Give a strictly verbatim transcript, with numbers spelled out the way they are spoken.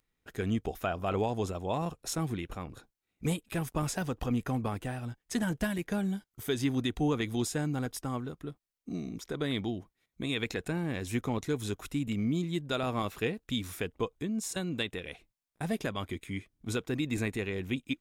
reconnu pour faire valoir vos avoirs sans vous les prendre. Mais quand vous pensez à votre premier compte bancaire, tu sais, dans le temps à l'école, là, vous faisiez vos dépôts avec vos scènes dans la petite enveloppe. Là. Hum, c'était bien beau. Mais avec le temps, ce vieux compte-là vous a coûté des milliers de dollars en frais, puis vous ne faites pas une scène d'intérêt. Avec la banque Q, vous obtenez des intérêts élevés et